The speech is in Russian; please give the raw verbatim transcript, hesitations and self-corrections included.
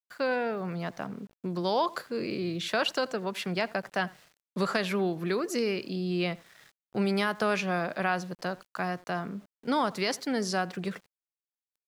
у меня там блог и еще что-то. В общем, я как-то выхожу в люди, и у меня тоже развита какая-то, ну, ответственность за других